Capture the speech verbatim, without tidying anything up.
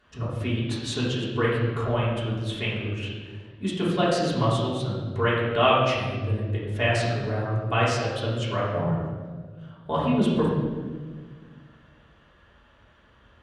feats, such as breaking coins with his fingers, used to flex his muscles and break a dog chain that had been fastened around the biceps of his right arm. While he was per-